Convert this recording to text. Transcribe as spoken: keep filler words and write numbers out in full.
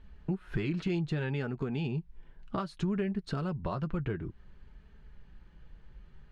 Fail చేయించానని అనుకొని ఆ student చాలా బాధపడ్డాడు.